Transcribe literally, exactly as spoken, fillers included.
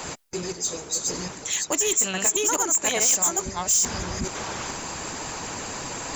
Удивительно, как много настоящего.